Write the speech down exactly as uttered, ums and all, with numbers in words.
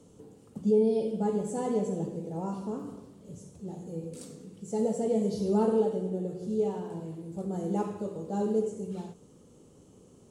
Tiene varias áreas en las que trabaja, es la, eh, quizás las áreas de llevar la tecnología en forma de laptop o tablets es la